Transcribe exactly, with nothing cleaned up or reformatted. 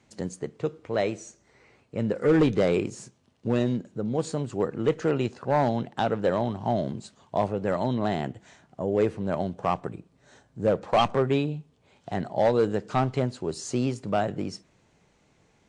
that took place in the early days when the Muslims were literally thrown out of their own homes, off of their own land, away from their own property. Their property and all of the contents was seized by these